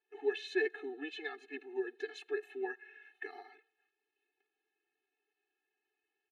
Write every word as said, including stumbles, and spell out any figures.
who are sick, who are reaching out to people who are desperate for God.